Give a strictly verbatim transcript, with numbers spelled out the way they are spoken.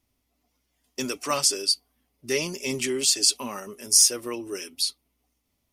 In the process, Dane injures his arm and several ribs.